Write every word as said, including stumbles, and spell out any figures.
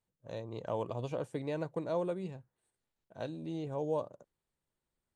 يعني او ال حداشر ألف جنيه انا اكون اولى بيها. قال لي هو